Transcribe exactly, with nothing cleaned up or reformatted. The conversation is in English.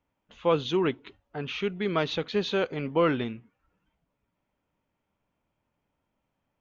for Zurich and should be my successor in Berlin.